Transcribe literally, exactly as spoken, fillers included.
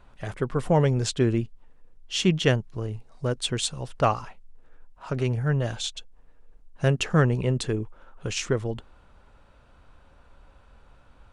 After performing this duty, she gently lets herself die, hugging her nest and turning into a shriveled